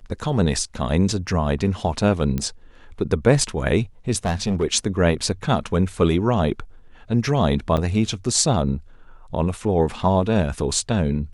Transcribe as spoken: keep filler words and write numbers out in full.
The commonest kinds are dried in hot ovens, but the best way is that in which the grapes are cut when fully ripe, and dried by the heat of the sun, on a floor of hard earth or stone.